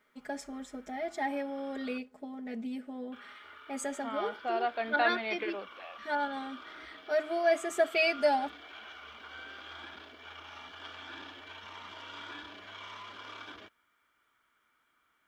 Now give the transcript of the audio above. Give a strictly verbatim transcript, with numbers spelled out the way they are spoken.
का सोर्स होता है, चाहे वो लेक हो, नदी हो, ऐसा सब हो, हाँ तो सारा वहाँ पे कंटामिनेटेड भी होता है। हाँ, और वो ऐसे सफ़ेद